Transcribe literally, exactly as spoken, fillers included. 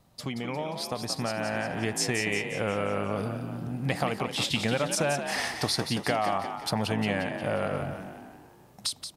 svou minulost, aby jsme věci e, nechali pro příští generace. To se týká samozřejmě e,